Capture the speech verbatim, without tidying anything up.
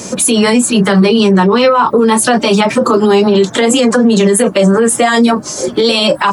sigue Distrital de Vivienda Nueva, una estrategia que con nueve mil trescientos millones de pesos este año le